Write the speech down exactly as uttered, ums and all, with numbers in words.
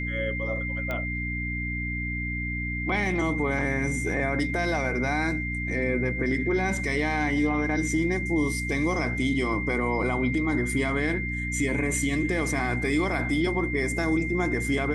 que puedas recomendar. Bueno, pues eh, ahorita la verdad, eh, de películas que haya ido a ver al cine, pues tengo ratillo, pero la última que fui a ver, si es reciente, o sea, te digo ratillo porque esta última que fui a ver